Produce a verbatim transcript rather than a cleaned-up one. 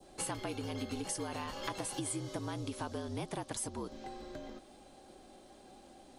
sampai dengan di bilik suara atas izin teman difabel netra tersebut.